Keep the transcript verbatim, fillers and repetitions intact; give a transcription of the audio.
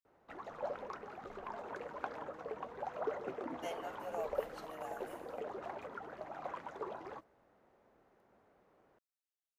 del Nord Europa in generale.